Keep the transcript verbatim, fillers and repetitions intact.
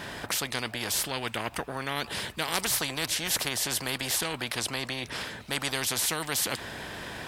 actually going to be a slow adopter or not. Now, obviously, niche use cases maybe so, because maybe maybe there's a service